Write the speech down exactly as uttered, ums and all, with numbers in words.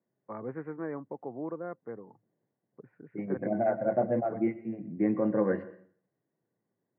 A veces es medio un poco burda, pero pues es Sí, trata, entretenimiento a trata fin de temas cuentas. bien, bien controversiales.